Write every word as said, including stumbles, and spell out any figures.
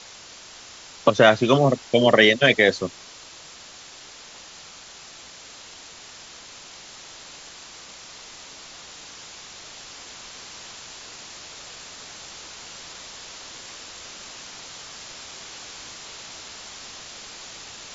O sea, así como, como relleno de queso.